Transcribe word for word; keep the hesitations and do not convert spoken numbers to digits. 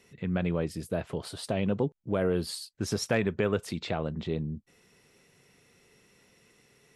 in many ways is therefore sustainable. Whereas the sustainability challenge in